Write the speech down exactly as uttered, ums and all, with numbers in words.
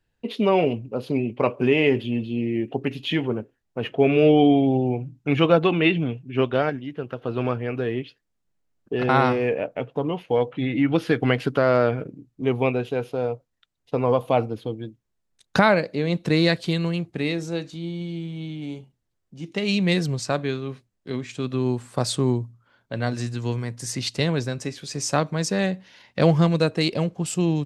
Gente, não, assim, pro player de, de competitivo, né? Mas como um jogador mesmo, jogar ali, tentar fazer uma renda extra, Ah, é, é, tá meu foco. E, e você, como é que você tá levando essa, essa, essa nova fase da sua vida? cara, eu entrei aqui numa empresa de, de T I mesmo, sabe? Eu, eu estudo, faço análise e desenvolvimento de sistemas, né? Não sei se você sabe, mas é, é um ramo da T I, é um curso